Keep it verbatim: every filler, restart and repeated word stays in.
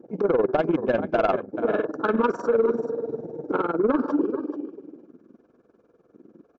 Pero তাগিদ দেন তারা I must say uh, lucky